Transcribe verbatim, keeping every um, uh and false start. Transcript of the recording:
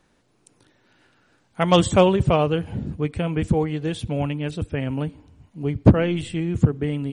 Our most holy Father, we come before you this morning as a family. We praise you for being the